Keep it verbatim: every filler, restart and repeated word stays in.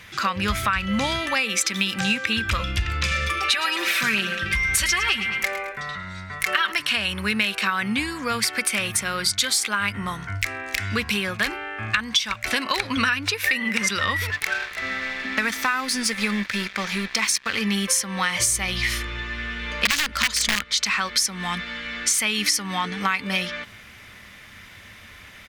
dot com you'll find more ways to meet new people. Join free today. At McCain, we make our new roast potatoes just like Mum. We peel them and chop them. Oh, mind your fingers, love. There are thousands of young people who desperately need somewhere safe. It doesn't cost much to help someone, save someone like me.